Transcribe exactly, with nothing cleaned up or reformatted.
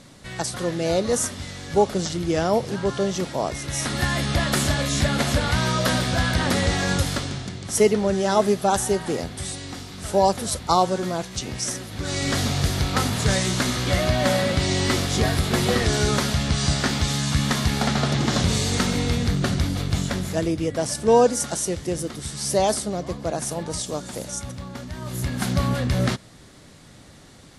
as tromélias, bocas de leão e botões de rosas. Cerimonial Vivace Eventos. Fotos Álvaro Martins. Galeria das Flores, a certeza do sucesso na decoração da sua festa.